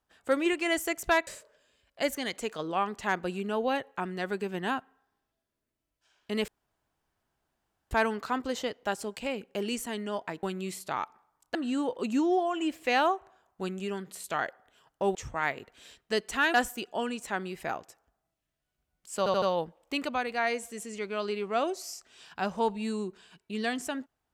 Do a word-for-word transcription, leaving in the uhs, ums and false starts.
For me to get a six pack, it's going to take a long time. But you know what? I'm never giving up. And if, if I don't accomplish it, that's okay. At least I know I when you stop. You, you only fail when you don't start or tried. The time, that's the only time you failed. So, so think about it, guys. This is your girl, Lady Rose. I hope you, you learned something.